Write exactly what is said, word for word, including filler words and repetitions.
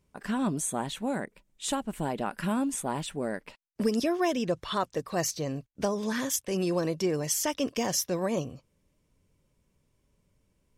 .com slash work. Shopify.com slash work. When you're ready to pop the question, the last thing you want to do is second guess the ring.